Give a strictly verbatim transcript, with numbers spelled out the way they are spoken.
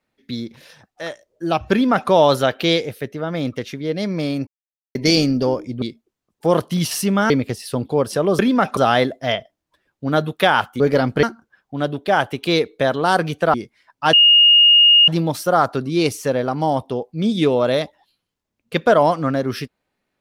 Ehm, la prima cosa che effettivamente ci viene in mente vedendo i due fortissima che si son corsi allo prima cosa è una Ducati, due Gran Premi, una Ducati che per larghi tratti ha dimostrato di essere la moto migliore, che però non è riuscita